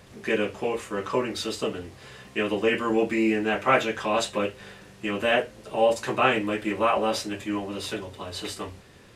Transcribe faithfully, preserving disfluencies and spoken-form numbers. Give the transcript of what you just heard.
get a quote for a coating system, and you know the labor will be in that project cost, but you know that all combined might be a lot less than if you went with a single ply system.